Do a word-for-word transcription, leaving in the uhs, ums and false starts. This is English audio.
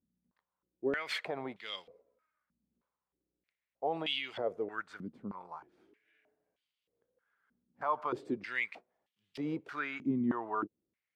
Where else can we go? Only you have the words of eternal life. Help us to drink deeply in your word